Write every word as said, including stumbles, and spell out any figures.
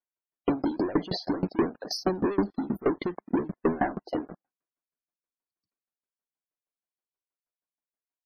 The Legislative Assembly he voted with the mountain.